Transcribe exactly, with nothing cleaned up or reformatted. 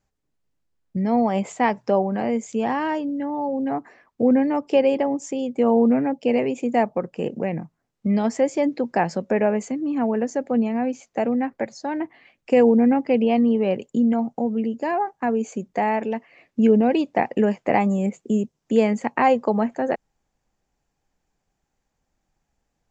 No, exacto. Uno decía, ay, no, uno, uno no quiere ir a un sitio, uno no quiere visitar, porque, bueno, no sé si en tu caso, pero a veces mis abuelos se ponían a visitar unas personas que uno no quería ni ver y nos obligaban a visitarla. Y uno ahorita lo extraña y, y piensa, ay, cómo está